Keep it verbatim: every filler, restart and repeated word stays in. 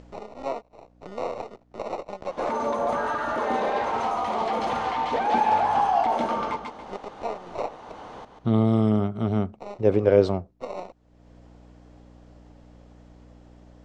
Mmh, mmh. Il y avait une raison.